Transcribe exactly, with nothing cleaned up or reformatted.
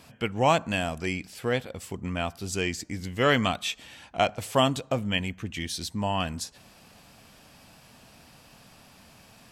But right now, the threat of foot and mouth disease is very much at the front of many producers' minds.